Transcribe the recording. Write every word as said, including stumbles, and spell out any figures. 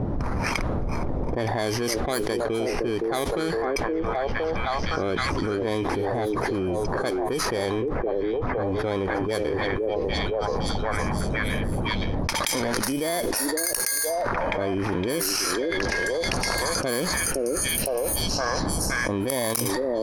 that has this part that goes to the caliper, but we're going to have to cut this end and join it together. We're going to do that by using this cutter, and then